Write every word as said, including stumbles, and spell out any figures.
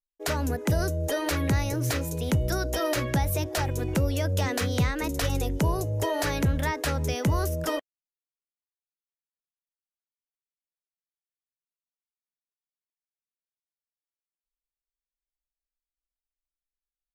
Como tú, tú, no hay un sustituto para ese cuerpo tuyo que a mí ya me tiene cucu. En un rato te busco.